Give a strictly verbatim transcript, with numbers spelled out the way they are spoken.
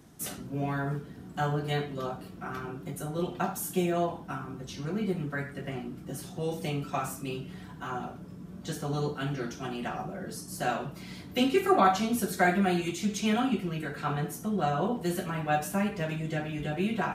warm, elegant look. Um, it's a little upscale, um, but you really didn't break the bank. This whole thing cost me uh, just a little under twenty dollars. So thank you for watching. Subscribe to my YouTube channel. You can leave your comments below. Visit my website, w w w dot